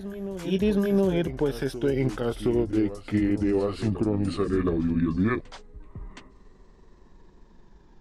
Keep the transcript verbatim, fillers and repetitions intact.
y disminuir pues esto en caso de que deba sincronizar el audio y el video.